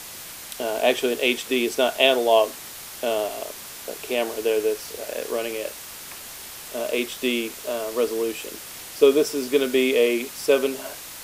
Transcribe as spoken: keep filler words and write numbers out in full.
uh, actually an H D. It's not analog uh, camera there that's uh, running at uh, H D uh, resolution. So this is going to be a seven